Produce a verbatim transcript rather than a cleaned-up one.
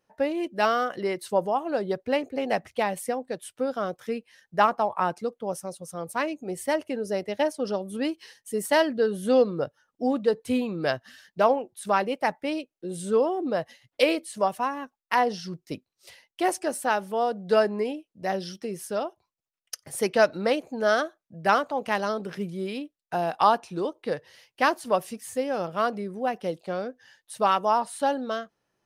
dans les tu vas voir, là, il y a plein, plein d'applications que tu peux rentrer dans ton Outlook trois cent soixante-cinq, mais celle qui nous intéresse aujourd'hui, c'est celle de Zoom ou de Teams. Donc, tu vas aller taper Zoom et tu vas faire « Ajouter ». Qu'est-ce que ça va donner d'ajouter ça? C'est que maintenant, dans ton calendrier euh, Outlook, quand tu vas fixer un rendez-vous à quelqu'un, tu vas avoir seulement